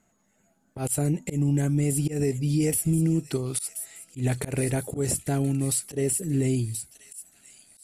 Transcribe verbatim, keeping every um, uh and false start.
Pasan en una media de diez minutos y la carrera cuesta unos tres lei.